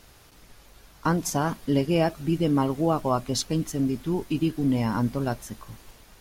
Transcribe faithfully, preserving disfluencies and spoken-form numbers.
Antza, legeak bide malguagoak eskaintzen ditu hirigunea antolatzeko.